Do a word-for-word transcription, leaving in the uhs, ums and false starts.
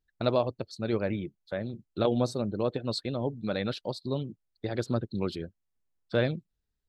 انا بقى احطك في سيناريو غريب، فاهم؟ لو مثلا دلوقتي احنا صحينا اهو ما لقيناش اصلا في حاجه اسمها تكنولوجيا، فاهم؟